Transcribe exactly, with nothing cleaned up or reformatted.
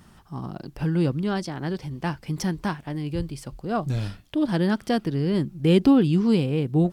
어, 별로 염려하지 않아도 된다, 괜찮다라는 의견도 있었고요. 네. 또 다른 학자들은 네 돌 이후에 목